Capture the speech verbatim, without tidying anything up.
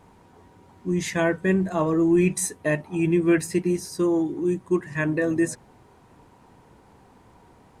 We sharpened our wits at university so we could handle this.